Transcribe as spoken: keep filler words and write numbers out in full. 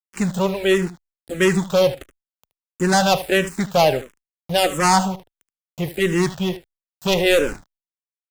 que entrou no meio, no meio do campo. E lá na frente ficaram Navarro e Felipe Ferreira.